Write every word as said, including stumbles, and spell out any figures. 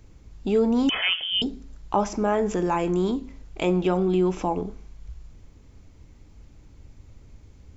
Yuni Hadi, Osman Zailani and Yong Lew Foong